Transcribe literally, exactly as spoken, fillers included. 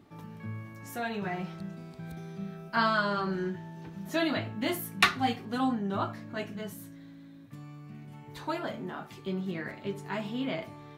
So anyway, um, so anyway, this like little nook, like this toilet nook in here, it's, I hate it